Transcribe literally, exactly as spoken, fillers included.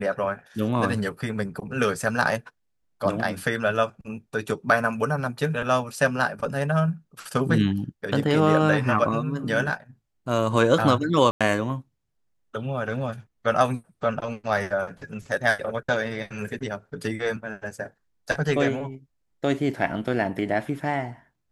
đẹp rồi, Đúng nên rồi, là nhiều khi mình cũng lười xem lại. Còn đúng ảnh rồi. phim là lâu, tôi chụp ba năm bốn năm năm trước đã lâu, xem lại vẫn thấy nó thú Ừ. vị, kiểu Vẫn những thấy kỷ niệm có đấy nó hào vẫn nhớ vẫn lại. ờ, hồi ức nó À, vẫn lùa về đúng không? đúng rồi đúng rồi. Còn ông còn ông ngoài ờ, thể thao thì ông có chơi cái gì không, có chơi game hay là sao? Chắc có chơi game đúng không? Tôi tôi thi thoảng tôi làm tí đá FIFA.